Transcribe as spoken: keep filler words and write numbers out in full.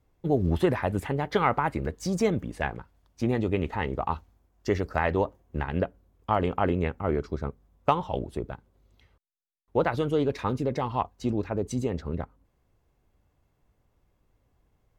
如果五岁的孩子参加正儿八经的击剑比赛嘛，今天就给你看一个啊，这是可爱多，男的，二零二零年二月出生，刚好五岁半。我打算做一个长期的账号，记录他的击剑成长。